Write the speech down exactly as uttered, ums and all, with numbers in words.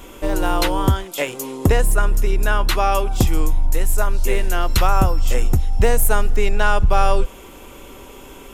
Girl, I want you. Hey, there's something about you. There's something yeah. about you. Hey, there's something about you.